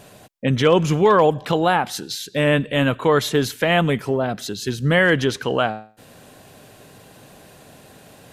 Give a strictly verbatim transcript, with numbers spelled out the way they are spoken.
And Job's world collapses. And, and of course, his family collapses. His marriages collapse.